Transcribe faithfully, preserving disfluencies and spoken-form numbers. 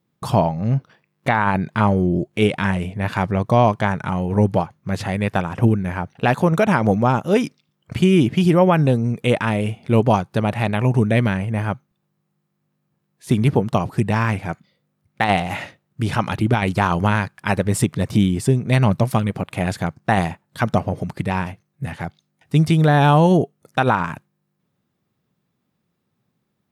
ของการเอา เอ ไอ นะครับแล้วก็การเอาโรบอทมาใช้ในตลาดหุ้นนะครับหลายคนก็ถามผมว่าเอ้ยพี่พี่คิดว่าวันหนึ่ง เอ ไอ โรบอทจะมาแทนนักลงทุนได้ไหมนะครับสิ่งที่ผมตอบคือได้ครับแต่มีคำอธิบายยาวมากอาจจะเป็นสิบนาทีซึ่งแน่นอนต้องฟังในพอดแคสต์ครับแต่คำตอบของผมคือได้นะครับจริงๆแล้วตลาด